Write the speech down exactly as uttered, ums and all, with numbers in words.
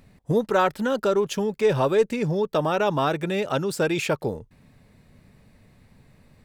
હું પ્રાર્થના કરું છું કે હવેથી હું તમારા માર્ગને અનુસરી શકું.